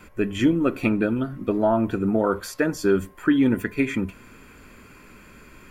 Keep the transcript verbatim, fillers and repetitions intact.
The Jumla kingdom belonged to the more extensive pre-unification